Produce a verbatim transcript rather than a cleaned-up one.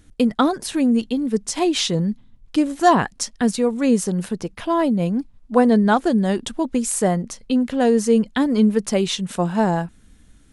In answering the invitation, give that as your reason for declining, when another note will be sent enclosing an invitation for her.